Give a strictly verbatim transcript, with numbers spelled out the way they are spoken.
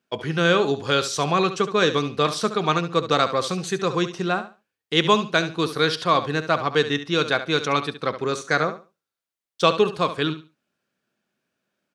ଅଭିନୟ ଉଭୟ ସମାଲୋଚକ ଏବଂ ଦର୍ଶକମାନଙ୍କ ଦ୍ୱାରା ପ୍ରଶଂସିତ ହୋଇଥିଲା ଏବଂ ତାଙ୍କୁ ଶ୍ରେଷ୍ଠ ଅଭିନେତା ଭାବେ ଦ୍ୱିତୀୟ ଜାତୀୟ ଚଳଚ୍ଚିତ୍ର ପୁରସ୍କାର, ଚତୁର୍ଥ ଫିଲ୍ମ